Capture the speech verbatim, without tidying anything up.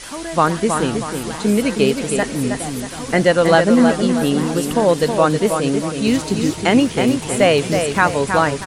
Von Bissing, to mitigate the sentence, and at eleven in the evening was told that von Bissing refused to do anything to save Miss Cavell's life.